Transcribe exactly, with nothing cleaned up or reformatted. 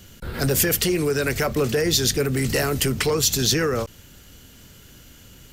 And the fifteen within a couple of days is going to be down to close to zero.